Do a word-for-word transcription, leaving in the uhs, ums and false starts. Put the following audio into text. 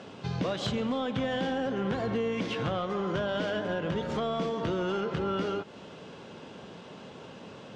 Başıma gelmedik haller mi kaldı?